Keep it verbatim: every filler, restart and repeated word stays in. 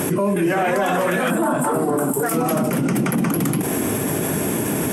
Oh, yeah, yeah, yeah.